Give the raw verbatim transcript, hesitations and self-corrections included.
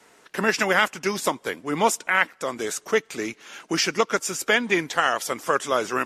Commissioner, we have to do something. We must act on this quickly. We should look at suspending tariffs on fertiliser